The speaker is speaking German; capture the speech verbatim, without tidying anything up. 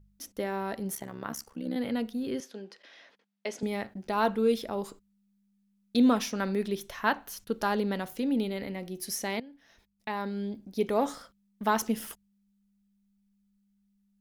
der in seiner maskulinen Energie ist und es mir dadurch auch immer schon ermöglicht hat, total in meiner femininen Energie zu sein. Ähm, jedoch war es mir